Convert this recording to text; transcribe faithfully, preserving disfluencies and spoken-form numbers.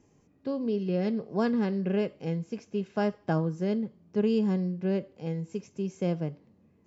two million one hundred and sixty five thousand three hundred and sixty seven